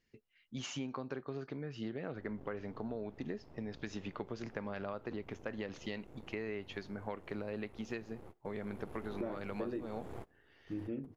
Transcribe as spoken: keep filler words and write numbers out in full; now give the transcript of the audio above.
Y sí encontré cosas que me sirven, o sea, que me parecen como útiles. En específico, pues el tema de la batería que estaría al cien y que de hecho es mejor que la del X S, obviamente porque es un Claro, modelo más el, nuevo. ujú,